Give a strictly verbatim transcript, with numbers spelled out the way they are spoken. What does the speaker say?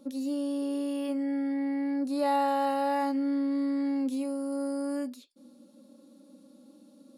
Yin Yang Yug